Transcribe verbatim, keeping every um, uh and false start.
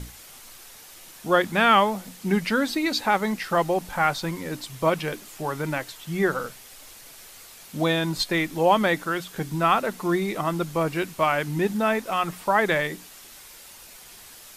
Right now, New Jersey is having trouble passing its budget for the next year. When state lawmakers could not agree on the budget by midnight on Friday,